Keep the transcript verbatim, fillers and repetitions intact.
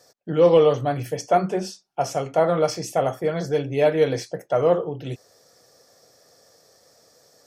Luego los manifestantes asaltaron las instalaciones del diario El Espectador utilizando